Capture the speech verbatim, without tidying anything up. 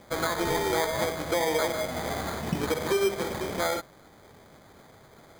Another one, that's all right. It was approved, but